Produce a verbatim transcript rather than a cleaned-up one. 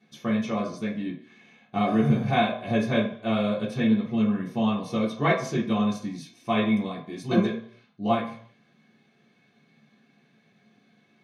franchises, thank you, uh, Rip and Pat, has had uh, a team in the preliminary final. So it's great to see dynasties fading like this. A little bit like